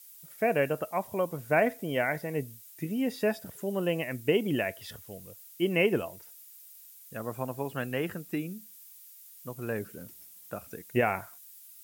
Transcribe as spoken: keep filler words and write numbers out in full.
verder dat de afgelopen vijftien jaar zijn er drieënzestig vondelingen en babylijkjes gevonden. In Nederland. Ja, waarvan er volgens mij negentien nog leefden, dacht ik. Ja,